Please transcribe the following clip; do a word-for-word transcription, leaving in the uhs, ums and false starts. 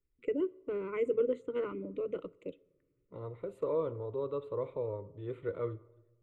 كده، فعايزة برضه اشتغل على الموضوع ده اكتر. انا بحس اه الموضوع ده بصراحة بيفرق قوي.